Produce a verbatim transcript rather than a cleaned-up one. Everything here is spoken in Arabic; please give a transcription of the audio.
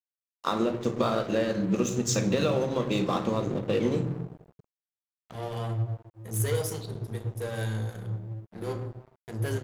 على اللابتوب بقى هتلاقي الدروس متسجلة وهم بيبعتوها لنا، فاهمني؟ اه ازاي اصلا كنت بت اللي هو تلتزم